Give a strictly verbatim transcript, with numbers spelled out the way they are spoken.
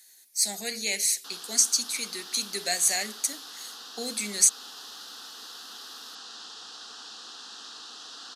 Son relief est constitué de pics de basalte hauts d'une